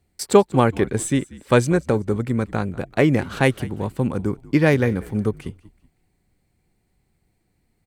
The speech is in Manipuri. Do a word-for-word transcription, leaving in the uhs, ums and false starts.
ꯁ꯭ꯇꯣꯛ ꯃꯥꯔꯀꯦꯠ ꯑꯁꯤ ꯐꯖꯅ ꯇꯧꯗꯕꯒꯤ ꯃꯇꯥꯡꯗ ꯑꯩꯅ ꯍꯥꯏꯈꯤꯕ ꯋꯥꯐꯝ ꯑꯗꯨ ꯏꯔꯥꯏ ꯂꯥꯏꯅ ꯐꯣꯡꯗꯣꯛꯈꯤ꯫